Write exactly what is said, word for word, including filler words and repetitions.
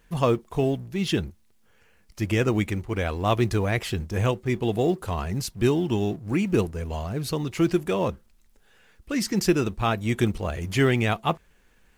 hope called Vision. Together we can put our love into action to help people of all kinds build or rebuild their lives on the truth of God. Please consider the part you can play during our up